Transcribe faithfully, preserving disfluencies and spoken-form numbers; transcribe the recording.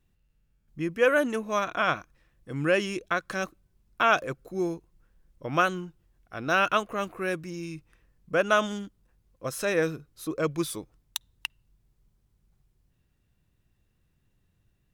Biribiara nni hɔ a mmara yi aka a ekuo, ɔman anaa ankorankora bi bɛnam ɔsɛe so abu so.